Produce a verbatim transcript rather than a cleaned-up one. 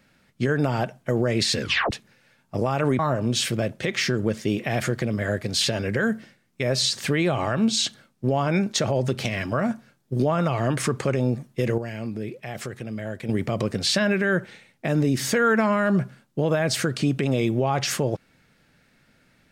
you're not a racist. A lot of arms for that picture with the African-American senator. Yes, three arms, one to hold the camera, one arm for putting it around the African-American Republican senator, and the third arm, well, that's for keeping a watchful